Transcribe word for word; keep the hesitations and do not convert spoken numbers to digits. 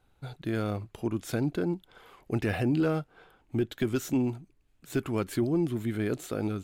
der Produzentin und der Händler mit gewissen Situationen, so wie wir jetzt eine